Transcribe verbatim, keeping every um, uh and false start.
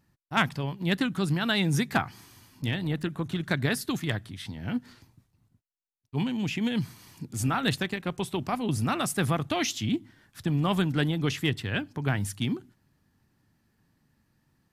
Tak, to nie tylko zmiana języka, nie, nie tylko kilka gestów jakichś, nie. Tu my musimy znaleźć, tak jak apostoł Paweł znalazł te wartości w tym nowym dla niego świecie pogańskim,